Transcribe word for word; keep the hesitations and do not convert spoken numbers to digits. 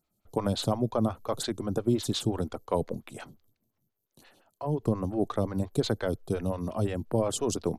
Koneessa on mukana kaksikymmentäviisi suurinta kaupunkia. Auton vuokraaminen kesäkäyttöön on aiempaa suositumpaa.